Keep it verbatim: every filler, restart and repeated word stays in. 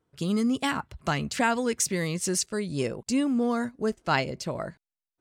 in the app. Find travel experiences for you. Do more with Viator.